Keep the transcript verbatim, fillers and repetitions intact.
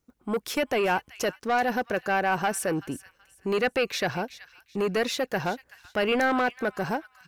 मुख्यतया चत्वारः प्रकाराः सन्ति निरपेक्षः, निदर्शकः, परिणामात्मकः,